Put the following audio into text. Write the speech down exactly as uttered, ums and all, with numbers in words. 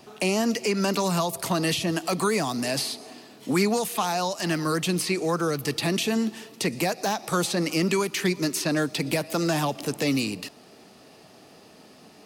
and a mental health clinician agree on this, we will file an emergency order of detention to get that person into a treatment center to get them the help that they need.